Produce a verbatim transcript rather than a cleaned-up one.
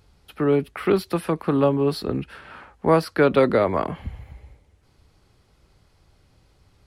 Spirit, Christopher Columbus, and Vasco da Gama.